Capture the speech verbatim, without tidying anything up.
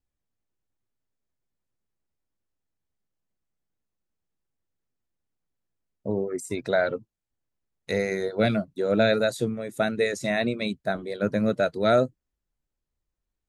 Uy, sí, claro. Eh, bueno, yo la verdad soy muy fan de ese anime y también lo tengo tatuado.